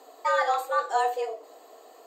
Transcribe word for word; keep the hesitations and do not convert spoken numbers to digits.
Osman Örfil.